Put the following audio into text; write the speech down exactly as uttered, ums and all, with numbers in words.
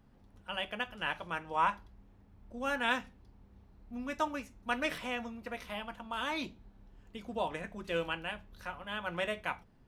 อะไรกันนักหนากับมันวะกูว่านะมึงไม่ต้องไปมันไม่แคร์มึงจะไปแคร์มันทำไมนี่กูบอกเลยถ้ากูเจอมันนะคราวหน้ามันไม่ได้กลับ